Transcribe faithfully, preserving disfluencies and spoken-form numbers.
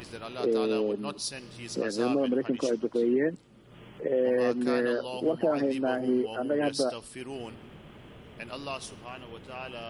that Allah Ta'ala would not send His azab and punishment. وَمَا كَانَ اللَّهُ مُعَذِّبَهُمْ وَهُمْ يَسْتَغْفِرُونَ. And Allah Subhanahu wa Ta'ala